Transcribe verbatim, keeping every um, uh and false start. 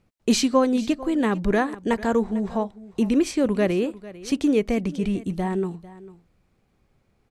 Icigo nyingĩ kwĩna mbura na karũhuho. Ithimi cia ũrugarĩ cikinyĩte digrii ithano.